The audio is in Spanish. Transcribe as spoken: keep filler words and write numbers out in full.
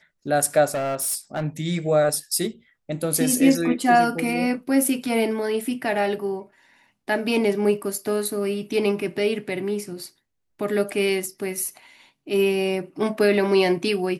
las casas antiguas, ¿sí? Sí, Entonces, sí he ese, ese escuchado juego, que pues si quieren modificar algo también es muy costoso y tienen que pedir permisos, por lo que es pues eh, un pueblo muy antiguo y